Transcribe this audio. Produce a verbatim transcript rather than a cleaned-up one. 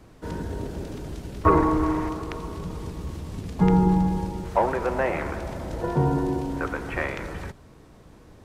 Only the names have been changed.